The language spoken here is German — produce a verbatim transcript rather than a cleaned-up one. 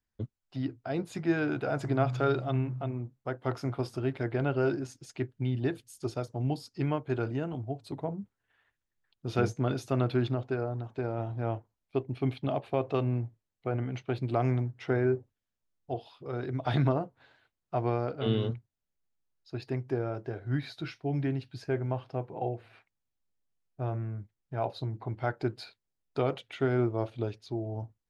Die einzige, der einzige Nachteil an, an Bikeparks in Costa Rica generell ist, es gibt nie Lifts. Das heißt, man muss immer pedalieren, um hochzukommen. Das heißt, man ist dann natürlich nach der, nach der ja, vierten, fünften Abfahrt dann bei einem entsprechend langen Trail auch äh, im Eimer. Aber ähm, Mhm. so ich denke, der, der höchste Sprung, den ich bisher gemacht habe auf, ähm, ja, auf so einem Compacted Dirt Trail, war vielleicht so